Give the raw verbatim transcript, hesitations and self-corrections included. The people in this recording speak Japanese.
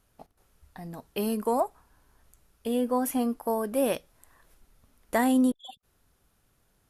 あの英語英語専攻で第二